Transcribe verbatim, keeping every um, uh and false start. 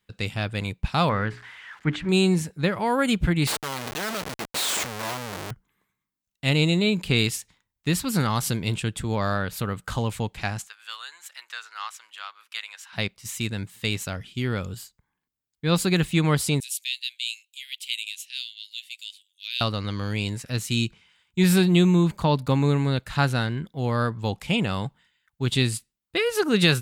that they have any powers, which means they're already pretty strong. They're about to get stronger. And in any case, this was an awesome intro to our sort of colorful cast of villains and does an awesome job of getting us hyped to see them face our heroes. We also get a few more scenes of Spandam being irritating as hell while Luffy goes wild on the Marines as he uses a new move called Gomu no Kazan, or Volcano, which is basically just